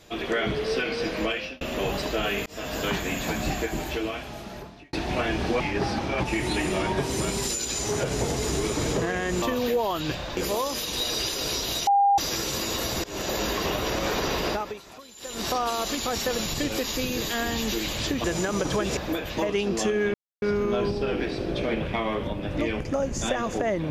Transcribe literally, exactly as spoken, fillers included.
Underground service information for today, Saturday the twenty-fifth of July. Due to planned work is due to leave line. And two one. That'll be three seven five, three five seven, two fifteen and two. The number twenty heading to no service between Harrow on the hill. Like South End.